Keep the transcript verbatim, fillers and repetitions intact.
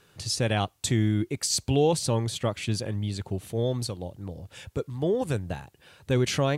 to set out to explore song structures and musical forms a lot more. But more than that, they were trying